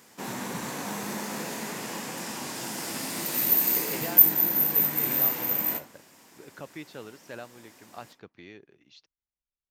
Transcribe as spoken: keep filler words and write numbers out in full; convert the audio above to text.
Eğer bizim tekneyi almalı zaten. Kapıyı çalarız. Selamünaleyküm. Aç kapıyı. İşte